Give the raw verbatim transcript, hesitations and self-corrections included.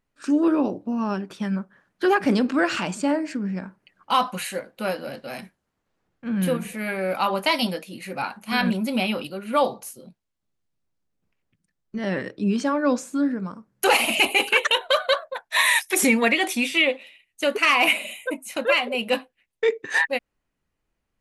猪肉，我的天呐，就它肯定不是海鲜，是不是？啊，不是，对对对，就嗯是啊，我再给你个提示吧，它嗯，名字里面有一个肉字。那鱼香肉丝是吗？对，不行，我这个提示就太就太那个。